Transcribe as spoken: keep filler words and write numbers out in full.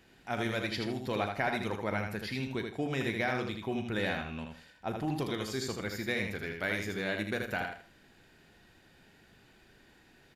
Aveva ricevuto la calibro quarantacinque come regalo di compleanno, al punto che lo stesso presidente del Paese della Libertà